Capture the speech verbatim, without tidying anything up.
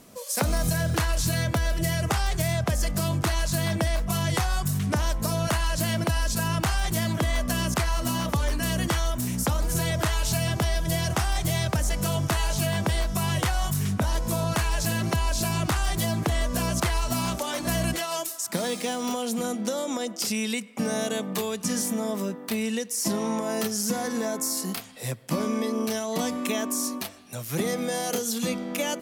Сам на це пляже, ми в нірвані, босиком пляже не поем, накуражим, нашаманим, в лето с головой нырнем. Солнце пляже, мы в нирване, босиком пляже мы поем, накуражим, нашаманим, в лето с головой нырнем. Сколько можно дома чилить, на работе снова пилит самоизоляции. Я поменял локации, но время развлекаться